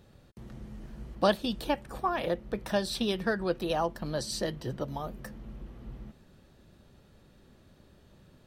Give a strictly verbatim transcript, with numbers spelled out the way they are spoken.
But he kept quiet because he had heard what the alchemist said to the monk.